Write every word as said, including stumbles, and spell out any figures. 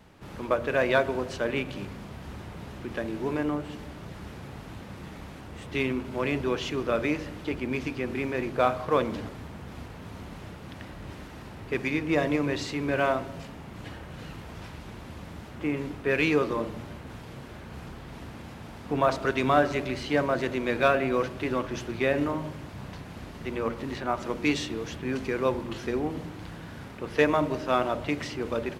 τον πατέρα Ιάκωβο Τσαλίκη, που ήταν ηγούμενος, στην Μονή του Οσίου Δαβίδ και κοιμήθηκε πριν μερικά χρόνια. Και επειδή διανύουμε σήμερα την περίοδο που μας προετοιμάζει η Εκκλησία μας για τη μεγάλη εορτή των Χριστουγέννων, την εορτή της ανθρωπίσεως του Υιού και Λόγου του Θεού, το θέμα που θα αναπτύξει ο πατήρ